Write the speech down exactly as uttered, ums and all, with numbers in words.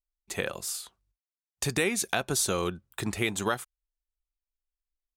Tales. Today's episode contains references